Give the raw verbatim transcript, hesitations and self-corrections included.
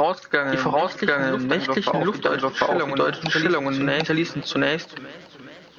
Die vorausgegangenen nächtlichen Luftangriffe auf die deutschen Stellungen hinterließen zunächst